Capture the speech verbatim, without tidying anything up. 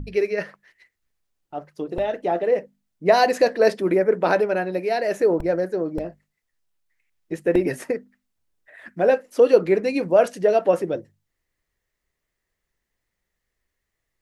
गिर गया। आप सोच रहे हैं यार क्या करे यार, इसका क्लच टूट गया, फिर बहाने बनाने लगे यार ऐसे हो गया वैसे हो गया, इस तरीके से। मतलब सोचो गिरने की वर्स्ट जगह पॉसिबल।